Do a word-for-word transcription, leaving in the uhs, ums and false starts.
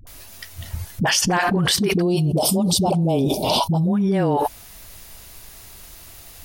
Està constituït de fons vermell amb un lleó.